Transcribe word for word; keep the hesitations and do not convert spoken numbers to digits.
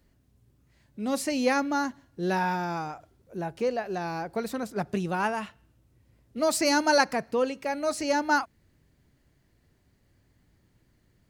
No se llama la, la, ¿qué? la, la ¿cuáles son las? La privada. No se llama la católica, no se llama